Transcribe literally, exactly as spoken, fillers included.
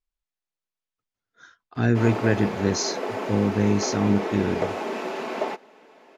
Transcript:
I regretted this, for they sounded good.